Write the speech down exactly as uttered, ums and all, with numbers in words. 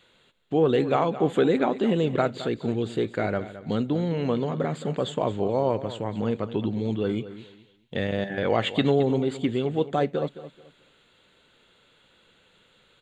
Pô, legal, pô, foi legal ter relembrado isso aí com você, cara. Manda um, manda um abração pra sua avó, pra sua mãe, pra todo mundo aí. É, eu acho que no, no mês que vem eu vou estar aí pela